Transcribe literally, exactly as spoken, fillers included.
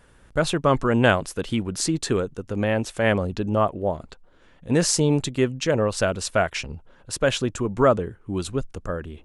Professor Bumper announced that he would see to it that the man's family did not want, and this seemed to give general satisfaction, especially to a brother who was with the party.